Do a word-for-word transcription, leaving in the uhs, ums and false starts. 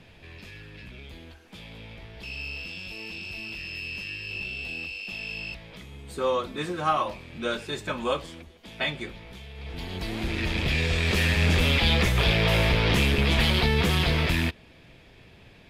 So this is how the system works. Thank you.